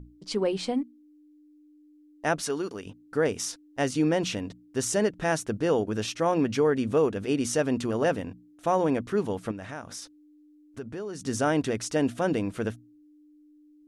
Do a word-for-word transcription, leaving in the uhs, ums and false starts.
situation? Absolutely, Grace. As you mentioned, the Senate passed the bill with a strong majority vote of eighty-seven to eleven, following approval from the House. The bill is designed to extend funding for the